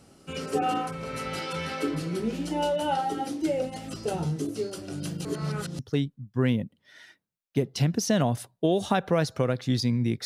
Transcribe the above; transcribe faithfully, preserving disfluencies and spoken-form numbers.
Simply brilliant. Get ten percent off all high-priced products using the